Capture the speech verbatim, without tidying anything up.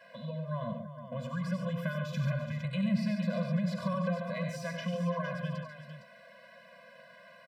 Laurent was recently found to have been innocent of misconduct and sexual harassment